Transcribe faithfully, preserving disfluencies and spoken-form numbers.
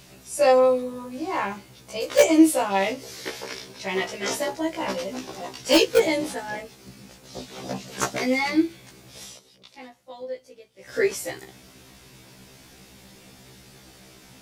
So, yeah, tape the inside. Try not to mess up like I did. Tape the inside. And then kind of fold it to get the crease in it.